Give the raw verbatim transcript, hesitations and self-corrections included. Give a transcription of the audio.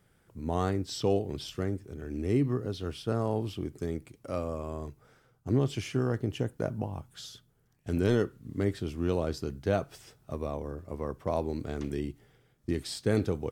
mind, soul, and strength, and our neighbor as ourselves, we think, uh, I'm not so sure I can check that box. And then it makes us realize the depth of our of our problem and the the extent of what